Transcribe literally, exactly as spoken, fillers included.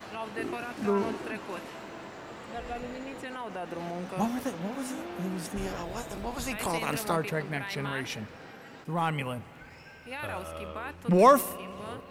L-au decorat ca anul trecut. Dar la luminițe n-au dat drumul încă. What were they? What was it? It was the uh, what? What was he called on Star Trek Next Generation? The Romulan. Iar au schimbat. Worf?